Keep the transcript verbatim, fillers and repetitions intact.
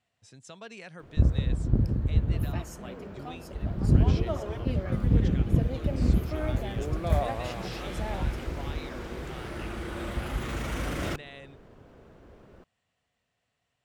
And somebody at her business ended up like doing an impression of her, which got so we can further and then